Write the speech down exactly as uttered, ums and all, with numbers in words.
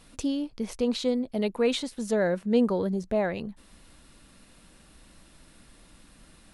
Tea, distinction, and a gracious reserve mingle in his bearing.